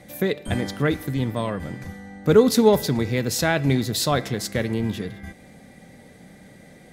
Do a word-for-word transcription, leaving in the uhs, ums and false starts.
fit, and it's great for the environment. But all too often we hear the sad news of cyclists getting injured.